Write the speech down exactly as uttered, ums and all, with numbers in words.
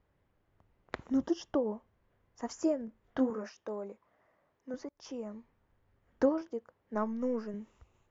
ну ты что совсем дура что ли ну зачем дождик нам нужен